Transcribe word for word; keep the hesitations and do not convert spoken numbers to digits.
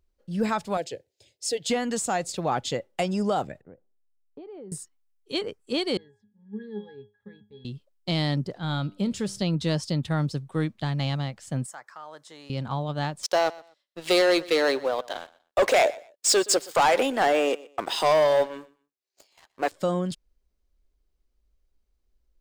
You have to watch it. So Jen decides to watch it, and you love it. It is. It it is really creepy and um, interesting, just in terms of group dynamics and psychology and all of that stuff. Very, very well done. Okay, so it's a Friday night. I'm home. My phone's